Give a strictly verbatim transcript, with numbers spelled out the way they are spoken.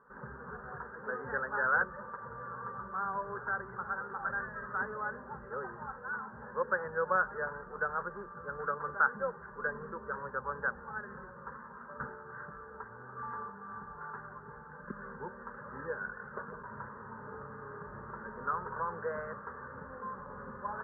Lagi jalan-jalan. Mau cari makanan-makanan Taiwan. Yoi. Gue pengen coba yang udang apa sih? Yang udang mentah. Udang hidup yang loncat-loncat. Up, iya. Lagi nongkrong guys.